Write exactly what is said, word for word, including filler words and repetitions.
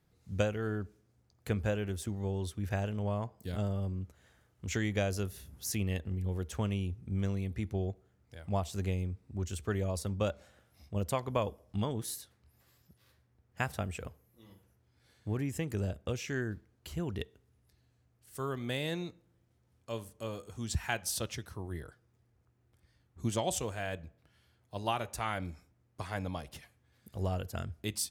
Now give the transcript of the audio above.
better competitive Super Bowls we've had in a while. Yeah. Um, I'm sure you guys have seen it. I mean, over twenty million people yeah. watched the game, which is pretty awesome. But when I talk about most, halftime show. Mm. What do you think of that? Usher killed it. For a man of uh, who's had such a career, who's also had a lot of time behind the mic. A lot of time. It's